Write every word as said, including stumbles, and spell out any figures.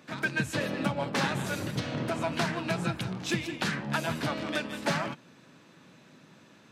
Cause I'm known as a G, and I'm coming from